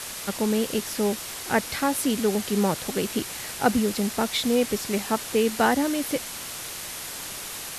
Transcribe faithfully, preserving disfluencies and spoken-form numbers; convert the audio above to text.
इलाकों में एक सौ अट्ठासी लोगों की मौत हो गई थी। अभियोजन पक्ष ने पिछले हफ्ते बारह में से